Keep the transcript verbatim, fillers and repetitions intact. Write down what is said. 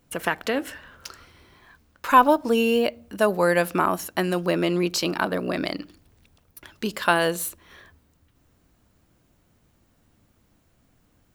effective? Probably the word of mouth and the women reaching other women, because